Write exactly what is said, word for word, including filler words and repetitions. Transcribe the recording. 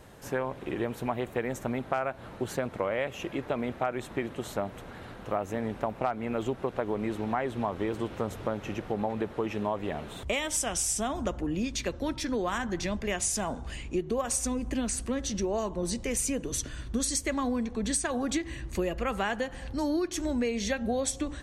Iremos ser uma referência também para o Centro-Oeste e também para o Espírito Santo, trazendo então para Minas o protagonismo mais uma vez do transplante de pulmão depois de nove anos. Essa ação da política continuada de ampliação e doação e transplante de órgãos e tecidos do Sistema Único de Saúde foi aprovada no último mês de agosto